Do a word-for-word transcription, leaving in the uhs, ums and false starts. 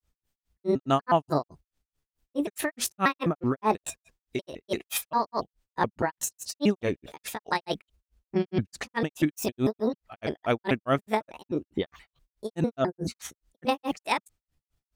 novel. The first time I read it, it, it felt abrupt. I felt like it's coming too soon. I, I wanted more of that. And yeah. In the next step,